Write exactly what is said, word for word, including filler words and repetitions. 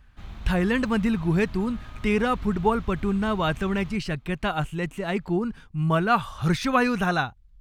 थायलंडमधील गुहेतून तेरा फुटबॉलपटूंना वाचवण्याची शक्यता असल्याचे ऐकून मला हर्षवायू झाला.